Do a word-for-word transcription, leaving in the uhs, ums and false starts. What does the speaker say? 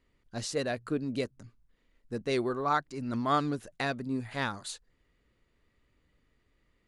I said I couldn't get them, that they were locked in the Monmouth Avenue house.